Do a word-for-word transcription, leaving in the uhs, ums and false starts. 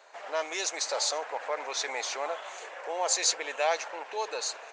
na mesma estação, conforme você menciona, com acessibilidade, com todas